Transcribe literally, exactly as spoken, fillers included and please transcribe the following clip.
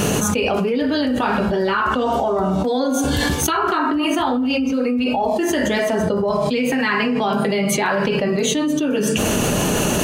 stay available in front of the laptop or on calls. Some companies are only including the office address as the workplace and adding confidentiality conditions to restrict